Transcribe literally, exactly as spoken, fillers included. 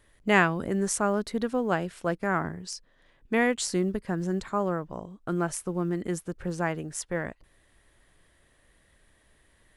Now, in the solitude of a life like ours, marriage soon becomes intolerable unless the woman is the presiding spirit.